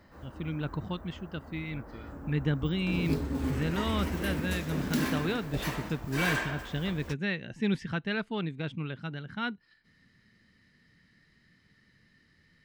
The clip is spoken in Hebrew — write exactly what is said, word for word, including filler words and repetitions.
אפילו עם לקוחות משותפים, מדברים, זה לא, אתה יודע, זה גם אחד הטעויות בשיתופי פעולה, יצירת קשרים וכזה, עשינו שיחת טלפון, נפגשנו לאחד על אחד,